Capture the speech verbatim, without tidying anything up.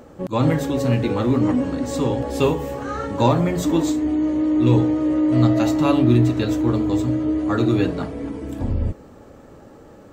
Government schools అనేటివి మరుగున పడుతున్నాయి. సో సో గవర్నమెంట్ స్కూల్స్లో ఉన్న కష్టాల గురించి తెలుసుకోవడం కోసం అడుగు వేద్దాం.